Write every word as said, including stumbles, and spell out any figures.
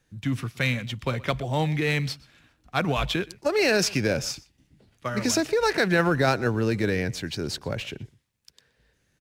do for fans. You play a couple home games. I'd watch it. Let me ask you this, Fire because away. I feel like I've never gotten a really good answer to this question.